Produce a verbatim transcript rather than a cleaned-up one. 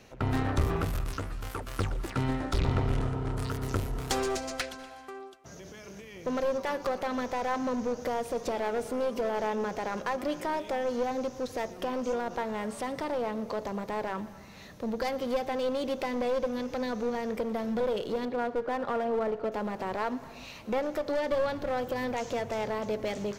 Pemerintah Kota Mataram membuka secara resmi gelaran Mataram Agriculture yang dipusatkan di lapangan Sangkareang, Kota Mataram. Pembukaan kegiatan ini ditandai dengan penabuhan gendang bele yang dilakukan oleh Wali Kota Mataram dan Ketua Dewan Perwakilan Rakyat Daerah D P R D